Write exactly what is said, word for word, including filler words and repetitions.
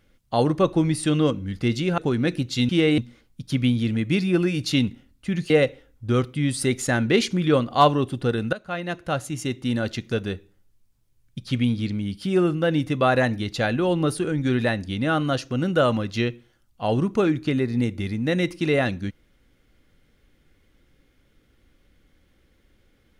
Avrupa Komisyonu mülteci koymak için Türkiye'ye iki bin yirmi bir yılı için Türkiye dört yüz seksen beş milyon avro tutarında kaynak tahsis ettiğini açıkladı. iki bin yirmi iki yılından itibaren geçerli olması öngörülen yeni anlaşmanın da amacı Avrupa ülkelerini derinden etkileyen göç